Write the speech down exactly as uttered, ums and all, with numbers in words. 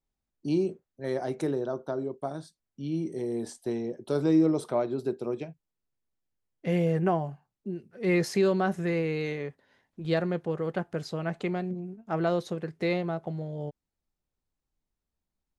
Y eh, hay que leer a Octavio Paz. Y este, ¿tú has leído Los caballos de Troya? Eh, no, n- he sido más de guiarme por otras personas que me han hablado sobre el tema, como